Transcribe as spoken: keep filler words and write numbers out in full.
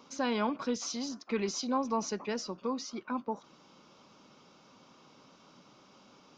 Saillant précise que les silences dans cette pièce sont aussi importants.